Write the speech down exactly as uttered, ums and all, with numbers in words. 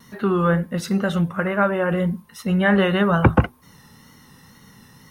Sufritu duen ezintasun paregabearen seinale ere bada.